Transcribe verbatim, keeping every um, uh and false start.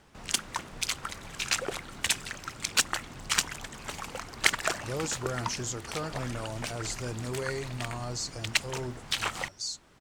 Those branches are currently known as the Nue Naz and Ode Naz.